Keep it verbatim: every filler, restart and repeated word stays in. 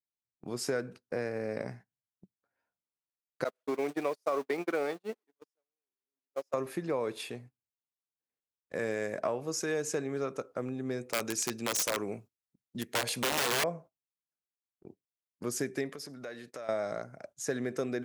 Você é, captura um dinossauro bem grande e você é um dinossauro filhote. É, ao você se alimentar, alimentar desse dinossauro de porte bem maior, você tem possibilidade de estar se alimentando dele